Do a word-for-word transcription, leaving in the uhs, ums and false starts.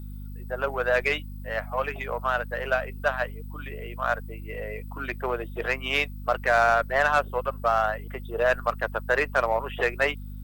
idala wadaagay xoolihii oo maaragtay ilaa indaha iyo kulli ay maaragtay kulli ka wada jiran yihiin marka meelahaas oo dhan baa ka jiraan marka tatarintana waan u sheegnay